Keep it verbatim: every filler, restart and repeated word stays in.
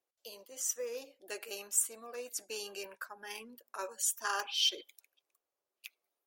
In this way, the game simulates being in command of a star ship.